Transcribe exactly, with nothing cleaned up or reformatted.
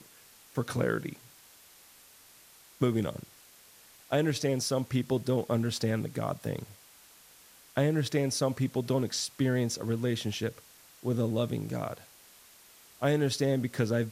for clarity. Moving on. I understand some people don't understand the God thing. I understand some people don't experience a relationship with a loving God. I understand because I've